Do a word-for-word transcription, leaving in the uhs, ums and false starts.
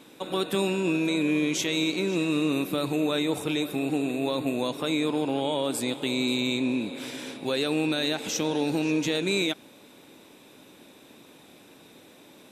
من شيء فهو يخلفه وهو خير الرازقين ويوم يحشرهم جميعا